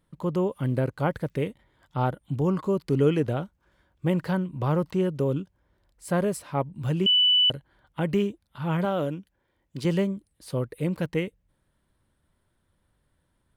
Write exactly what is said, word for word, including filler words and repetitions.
ᱠᱚᱫᱚ ᱟᱱᱰᱟᱨᱼᱠᱟᱴ ᱠᱟᱛᱮ ᱟᱨ ᱵᱚᱞ ᱠᱚ ᱛᱩᱞᱟᱹᱣ ᱞᱮᱫᱟ, ᱢᱮᱱᱠᱷᱟᱱ ᱵᱷᱟᱨᱚᱛᱤᱭᱚ ᱫᱚᱞ ᱥᱚᱨᱮᱥ ᱦᱟᱯ-ᱵᱷᱚᱞᱤ ᱟᱨ ᱟᱹᱰᱤ ᱦᱟᱦᱟᱲᱟᱜᱼᱟᱱ ᱡᱮᱞᱮᱧ ᱥᱚᱴ ᱮᱢ ᱠᱟᱛᱮ